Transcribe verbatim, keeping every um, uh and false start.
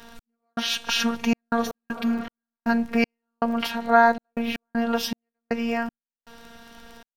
sortien els de en Pere, la Montserrat, la Joana i la senyora Maria.